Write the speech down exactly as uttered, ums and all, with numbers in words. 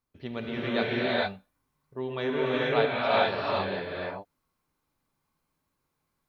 พิมพ์วันนี้หรือยังหรือยังรู้ไหมเรื่องอะไรเป็นอะไรแล้ว